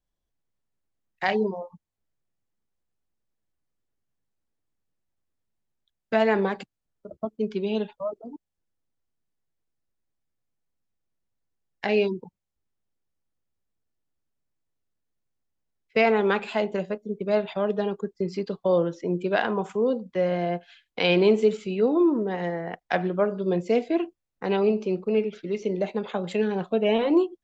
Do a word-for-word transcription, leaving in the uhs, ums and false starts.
ايوه فعلا معاك. حط انتباهي للحوار ده. ايوه فعلا معاك حق، انت لفتت انتباهي للحوار ده، انا كنت نسيته خالص. انت بقى المفروض آه، آه، ننزل في يوم آه، قبل برضو ما نسافر، انا وانت نكون الفلوس اللي احنا محوشينها هناخدها يعني،